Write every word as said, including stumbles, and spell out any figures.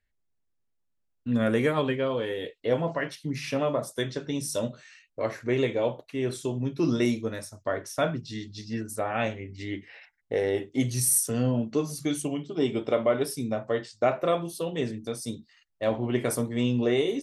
Não, é legal, legal. É, é uma parte que me chama bastante atenção. Eu acho bem legal porque eu sou muito leigo nessa parte, sabe? De, de design, de é, edição, todas as coisas eu sou muito leigo. Eu trabalho assim na parte da tradução mesmo. Então, assim, é uma publicação que vem em inglês.